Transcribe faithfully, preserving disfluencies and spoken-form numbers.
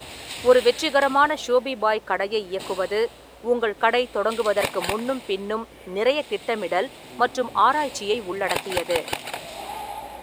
ஒரு வெற்றிகரமான ஷோபி பாய் கடையை இயக்குவது உங்கள் கடை தொடங்குவதற்கு முன்னும் பின்னும் நிறைய திட்டமிடல் மற்றும் ஆராய்ச்சியை உள்ளடக்கியது.